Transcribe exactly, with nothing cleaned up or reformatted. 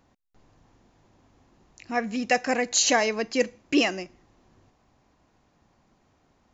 авита карачаево терпены